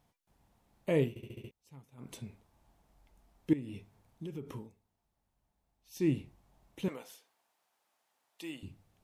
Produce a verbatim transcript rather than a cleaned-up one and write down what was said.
A. Southampton. B. Liverpool. C. Plymouth. D.